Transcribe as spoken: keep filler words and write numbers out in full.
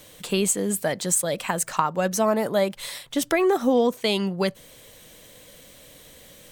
cases that just like has cobwebs on it. Like, just bring the whole thing with